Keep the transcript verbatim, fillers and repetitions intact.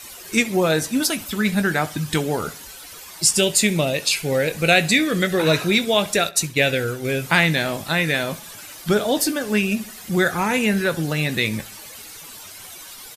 It was. It was like three hundred out the door. Still too much for it. But I do remember, like, we walked out together with... I know, I know. But ultimately, where I ended up landing...